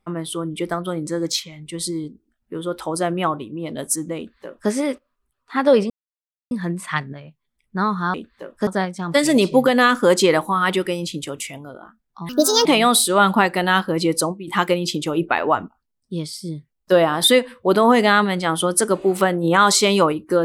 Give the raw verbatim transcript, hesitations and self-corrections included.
他们说你就当做你这个钱就是比如说投在庙里面了之类的。可是他都已经很惨了耶，然后还要再这样，但是你不跟他和解的话，他就跟你请求全额啊。哦、你今天可以用十万块跟他和解，总比他跟你请求一百万吧。也是，对啊，所以我都会跟他们讲说，这个部分你要先有一个